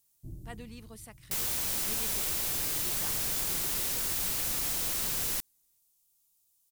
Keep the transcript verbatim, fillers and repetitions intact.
Pas de livre sacré, mais des textes, des arts.